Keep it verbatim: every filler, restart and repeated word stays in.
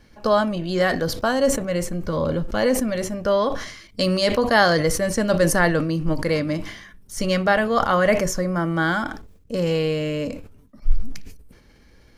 toda mi vida, los padres se merecen todo, los padres se merecen todo. En mi época de adolescencia no pensaba lo mismo, créeme. Sin embargo, ahora que soy mamá, eh,